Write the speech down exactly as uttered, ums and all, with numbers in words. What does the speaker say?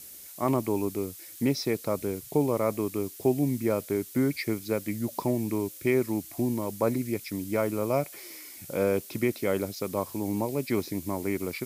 Anadolu'dur, Meseta'dır, Colorado'dur, Kolumbiyadır, Böyük Hövzədir, Yukondur, Peru, Puna, Boliviya kimi yaylalar, e, Tibet yaylası daxil olmaqla geosinknalda yerləşir.